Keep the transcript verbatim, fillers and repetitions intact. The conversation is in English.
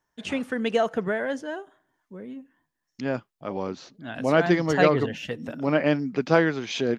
Featuring for Miguel Cabrera, though? Were you? Yeah, I was. No, when I think of Migel, Tigers are shit, though. When I, and the Tigers are shit.